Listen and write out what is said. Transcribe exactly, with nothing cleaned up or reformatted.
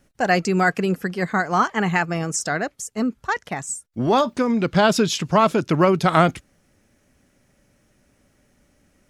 But I do marketing for Gearhart Law, and I have my own startups and podcasts. Welcome to Passage to Profit, the road to entrepreneurship.